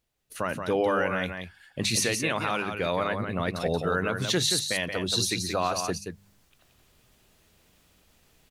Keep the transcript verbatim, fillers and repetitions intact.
front, front door, door and I and, I, and she and said, she you know, how did it go? And I, you know, I told her, and I was just spent. I was just exhausted.